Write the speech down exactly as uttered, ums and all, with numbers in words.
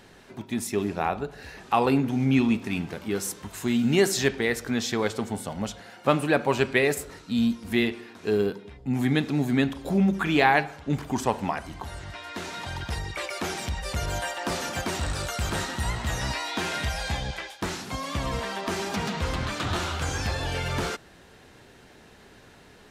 Potencialidade, além do mil e trinta, esse, porque foi nesse G P S que nasceu esta função. Mas vamos olhar para o G P S e ver uh, movimento a movimento como criar um percurso automático.